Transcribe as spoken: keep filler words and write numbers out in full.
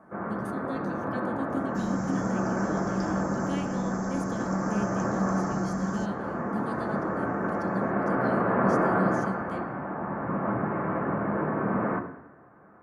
なんかそんな聞き方だったのかわからないけど、向かいのレストランでっていう話をしたら、長々とね、こうベトナム語で会話をしてらっしゃって、